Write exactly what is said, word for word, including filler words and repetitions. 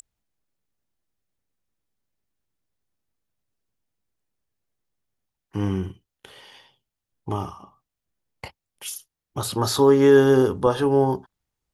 うん。まあ、まあ、そまあ、そういう場所も